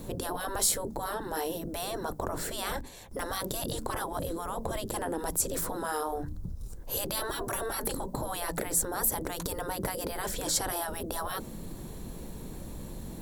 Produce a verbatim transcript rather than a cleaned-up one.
wendia wa macungwa, maembe, makorobia na mangĩ ikoragwo igũrũ kũringana na matirifu mao. Hĩndĩ ya mambura ma thigũkũ ya Christmas, andũ aingĩ nĩ maingagĩrĩra biacara ya wendia wa